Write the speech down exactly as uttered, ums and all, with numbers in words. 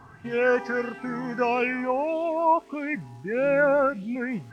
Ветер ты далекой, бедный